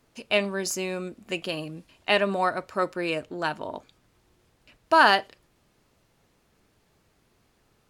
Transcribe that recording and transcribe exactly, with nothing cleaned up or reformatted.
and resume the game at a more appropriate level. But